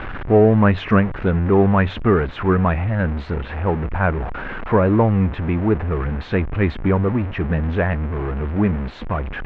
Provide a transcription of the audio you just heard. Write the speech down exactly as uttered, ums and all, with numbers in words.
All my strength and all my spirits were in my hands that held the paddle, for I longed to be with her in a safe place beyond the reach of men's anger and of women's spite.